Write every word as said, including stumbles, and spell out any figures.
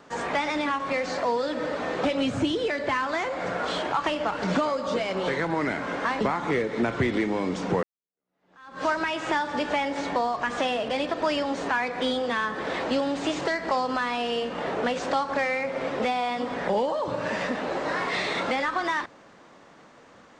Ten and a half years old. Can we see your talent? Okay po. Go, Jenny. Teka muna. Ay. Bakit napili mo ang sport? Uh, for my self-defense po, kasi ganito po yung starting na uh, yung sister ko may, may stalker, then... Oh! Then ako na...